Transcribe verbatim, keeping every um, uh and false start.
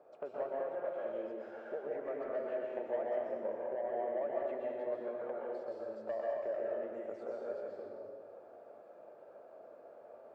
I suppose my first question is, what was your motivation for writing the book? Why, why did you want to uncover and start to get underneath the surface?